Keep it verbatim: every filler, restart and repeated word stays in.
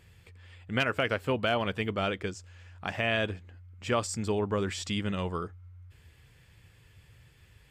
And matter of fact, I feel bad when I think about it because I had Justin's older brother Steven over